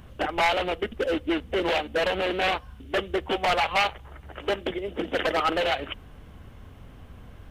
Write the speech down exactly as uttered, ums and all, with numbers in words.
isticmaalana dhibka ay jeesteen waan garanaynaa dambi kuma laha dambiga intiisa badan annaga